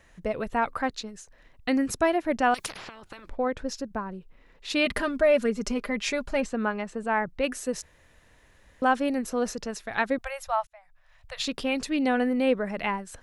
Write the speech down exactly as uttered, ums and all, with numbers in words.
a bit without crutches, and in spite of her delicate health and poor twisted body, she had come bravely to take her true place among us as our big sister, loving and solicitous for everybody's welfare, that she came to be known in the neighborhood as